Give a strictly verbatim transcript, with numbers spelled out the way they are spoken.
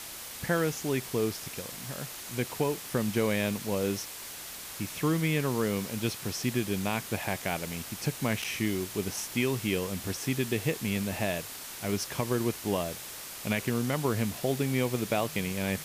perilously close to killing her. The quote from Joanne was, "He threw me in a room and just proceeded to knock the heck out of me. He took my shoe with a steel heel and proceeded to hit me in the head. I was covered with blood. And I can remember him holding me over the balcony, and I